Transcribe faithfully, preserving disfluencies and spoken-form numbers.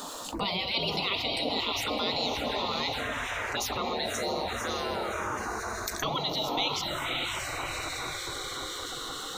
But if anything I can do to help somebody improve their life, that's what I want to do. Um, I want to just make sure.